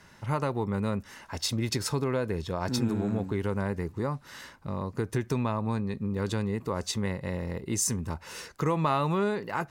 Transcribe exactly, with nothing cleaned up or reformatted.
하다 보면은 아침 일찍 서둘러야 되죠. 아침도 음. 못 먹고 일어나야 되고요. 어, 그 들뜬 마음은 여전히 또 아침에 에, 있습니다. 그런 마음을 약